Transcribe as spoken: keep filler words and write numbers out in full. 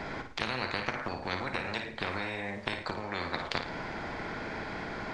Cho đó là cái bắt buộc và quyết định nhất cho cái cái con đường học tập.